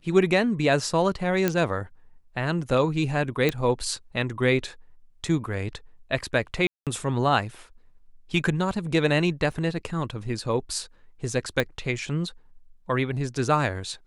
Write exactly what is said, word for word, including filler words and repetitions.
he would again be as solitary as ever, and though he had great hopes and great, too great, expectations from life, he could not have given any definite account of his hopes, his expectations, or even his desires.